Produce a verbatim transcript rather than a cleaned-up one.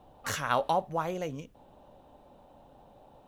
ขาวออฟไวท์อะไรอย่างงี้